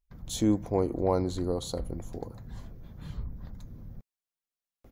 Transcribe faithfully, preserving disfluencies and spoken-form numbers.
two point one zero seven four.